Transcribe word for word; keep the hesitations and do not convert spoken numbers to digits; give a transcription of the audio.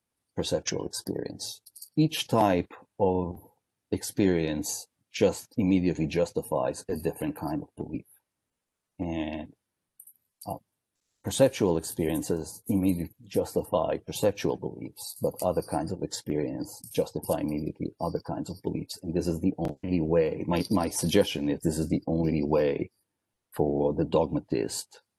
perceptual experience. Each type of experience just immediately justifies a different kind of belief. And uh, perceptual experiences immediately justify perceptual beliefs, but other kinds of experience justify immediately other kinds of beliefs. And this is the only way, my, my suggestion is this is the only way for the dogmatist